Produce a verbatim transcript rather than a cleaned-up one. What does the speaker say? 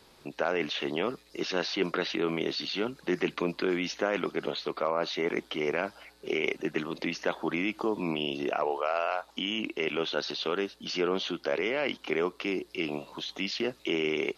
voluntad del Señor. Esa siempre ha sido mi decisión desde el punto de vista de lo que nos tocaba hacer, que era eh, desde el punto de vista jurídico. Mi abogada y eh, los asesores hicieron su tarea, y creo que en justicia eh,